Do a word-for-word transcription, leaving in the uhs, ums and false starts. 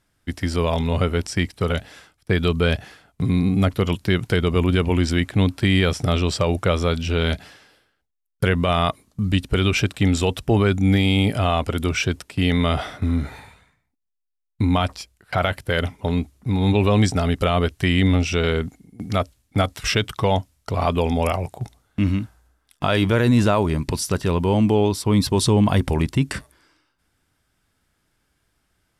kritizoval mnohé veci, ktoré v tej dobe, na ktoré v tej dobe ľudia boli zvyknutí a snažil sa ukázať, že treba byť predovšetkým zodpovedný a predovšetkým hm, mať charakter. On, on bol veľmi známy práve tým, že nad, nad všetko kládol morálku. Mm-hmm. Aj verejný záujem v podstate, lebo on bol svojím spôsobom aj politik.